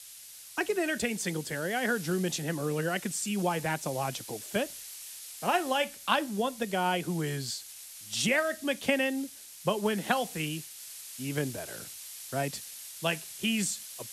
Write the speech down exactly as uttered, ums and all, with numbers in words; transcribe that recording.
I can entertain Singletary. I heard Drew mention him earlier. I could see why that's a logical fit. But I like, I want the guy who is Jerick McKinnon, but when healthy, even better, right? Like, he's a